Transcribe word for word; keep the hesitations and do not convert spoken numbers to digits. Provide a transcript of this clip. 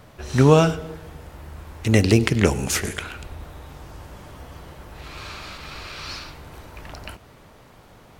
nur in den linken Lungenflügel.